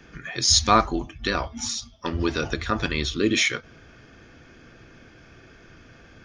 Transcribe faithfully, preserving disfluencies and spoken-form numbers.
has sparkled doubts on whether the company's leadership